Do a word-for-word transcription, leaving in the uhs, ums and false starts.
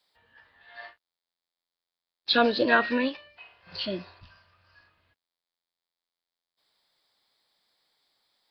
What time is it now for me? Ten.